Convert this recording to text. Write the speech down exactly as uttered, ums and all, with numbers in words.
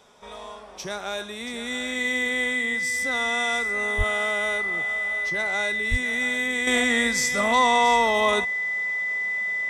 که علی سرور که علی استاد